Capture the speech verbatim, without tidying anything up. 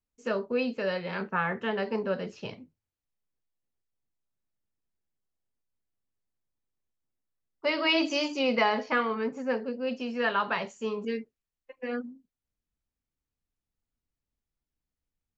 守规则的人反而赚到更多的钱。规规矩矩的，像我们这种规规矩矩的老百姓，就真的